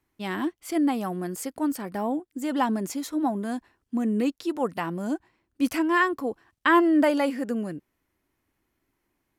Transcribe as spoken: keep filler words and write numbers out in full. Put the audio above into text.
या चेन्नाईआव मोनसे कन्सार्टआव जेब्ला मोनसे समावनो मोन्नै किब'र्ड दामो, बिथाङा आंखौ आन्दायलायहोदोंमोन।